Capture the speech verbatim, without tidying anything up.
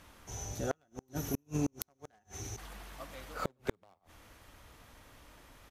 do đó là nuôi nó cũng không có đạt. Không từ bỏ.